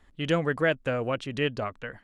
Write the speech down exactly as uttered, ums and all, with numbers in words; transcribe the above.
You don't regret, though, what you did, Doctor?